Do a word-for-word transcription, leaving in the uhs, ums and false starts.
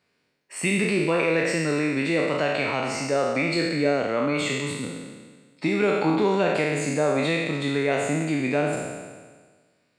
Sindagi by ಎಲೆಕ್ಷನ್ನಲ್ಲಿ ವಿಜಯ ಪತಾಕೆ ಹಾರಿಸಿದ ಬಿಜೆಪಿಯ ರಮೇಶ್ ಹುಸ್ನು ತೀವ್ರ ಕುತೂಹಲ ಕೆರಳಿಸಿದ ವಿಜಯಪುರ ಜಿಲ್ಲೆಯ ಸಿಂದಗಿ ವಿಧಾನಸಭೆ